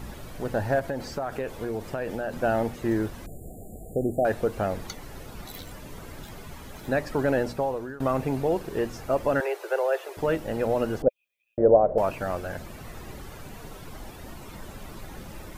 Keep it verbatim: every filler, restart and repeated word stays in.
with a half inch socket, we will tighten that down to thirty-five foot-pounds. Next, we're going to install the rear mounting bolt. It's up underneath the ventilation plate, and you'll want to just make your lock washer on there.